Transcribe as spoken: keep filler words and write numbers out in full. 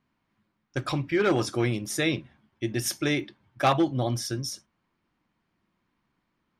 The computer was going insane; it displayed garbled nonsense.